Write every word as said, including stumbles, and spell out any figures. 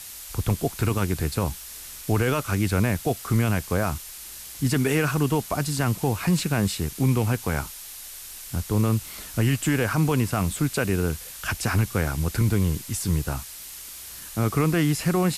보통 꼭 들어가게 되죠. 올해가 가기 전에 꼭 금연할 거야. 이제 매일 하루도 빠지지 않고 한 시간씩 운동할 거야. 또는 일주일에 한 번 이상 술자리를 갖지 않을 거야. 뭐 등등이 있습니다. 그런데 이 새로운